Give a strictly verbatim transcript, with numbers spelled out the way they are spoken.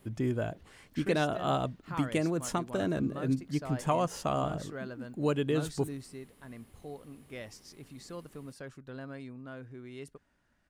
to do that. You can uh, uh, begin with something, and, and you can tell us uh, relevant, what it is. Most lucid and important guests. If you saw the film The Social Dilemma, you'll know who he is. But